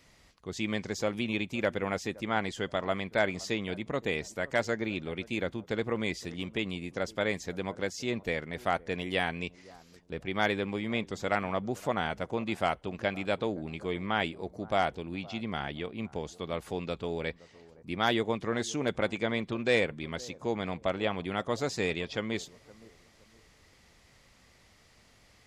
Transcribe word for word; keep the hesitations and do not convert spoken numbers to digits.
Così, mentre Salvini ritira per una settimana i suoi parlamentari in segno di protesta, Casagrillo ritira tutte le promesse e gli impegni di trasparenza e democrazia interne fatte negli anni. Le primarie del movimento saranno una buffonata, con di fatto un candidato unico, il mai occupato Luigi Di Maio, imposto dal fondatore. Di Maio contro nessuno è praticamente un derby, ma siccome non parliamo di una cosa seria, ci ha messo...